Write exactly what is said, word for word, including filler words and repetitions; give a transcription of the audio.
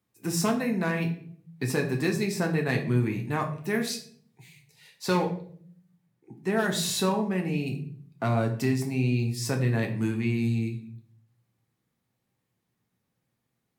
the Sunday night, it said the Disney Sunday night movie. Now, there's, so there are so many uh, Disney Sunday night movie